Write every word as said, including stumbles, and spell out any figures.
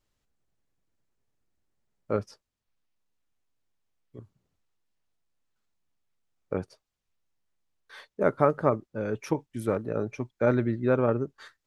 Evet. Evet. Ya kanka, e, çok güzel, yani çok değerli bilgiler verdin.